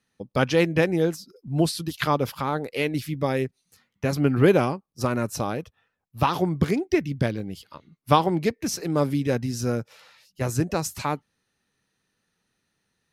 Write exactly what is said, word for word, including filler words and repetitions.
Bei Jayden Daniels musst du dich gerade fragen, ähnlich wie bei Desmond Ridder seinerzeit, warum bringt der die Bälle nicht an? Warum gibt es immer wieder diese, ja, sind das tatsächlich